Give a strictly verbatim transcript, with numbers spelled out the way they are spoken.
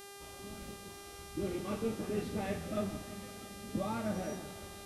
जो हिमाचल प्रदेश का एकदम द्वार है।